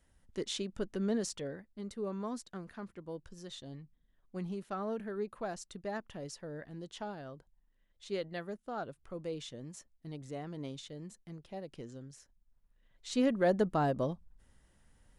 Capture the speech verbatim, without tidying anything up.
that she put the minister into a most uncomfortable position when he followed her request to baptize her and the child. She had never thought of probations and examinations and catechisms. She had read the Bible,